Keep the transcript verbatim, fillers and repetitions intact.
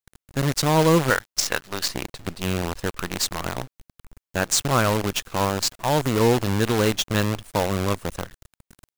"Then it's all over," said Lucy to the Dean with her pretty smile, that smile which caused all the old and middle aged men to fall in love with her.